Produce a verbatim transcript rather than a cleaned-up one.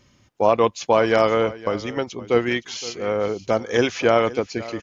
war dort zwei Jahre bei Siemens unterwegs, äh, dann elf Jahre tatsächlich